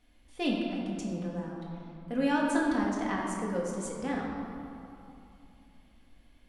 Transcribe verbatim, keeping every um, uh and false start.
Think, I continued aloud, that we ought sometimes to ask a ghost to sit down.